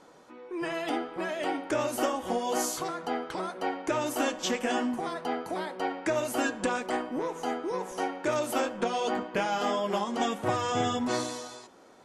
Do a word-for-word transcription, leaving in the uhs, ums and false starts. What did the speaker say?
Neigh, neigh. Goes the horse, cluck, cluck. Goes the chicken, quack, quack. Goes the duck, woof, woof. Goes the dog down on the farm.